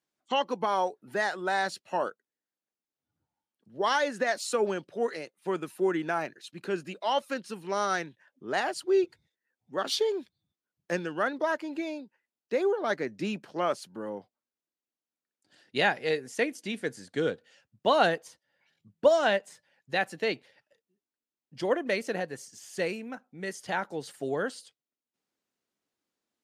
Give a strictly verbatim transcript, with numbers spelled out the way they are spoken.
talk about that last part. Why is that so important for the 49ers? Because the offensive line last week, rushing and the run blocking game, they were like a D plus, bro. Yeah, it, Saints defense is good, but, but that's the thing. Jordan Mason had the same missed tackles forced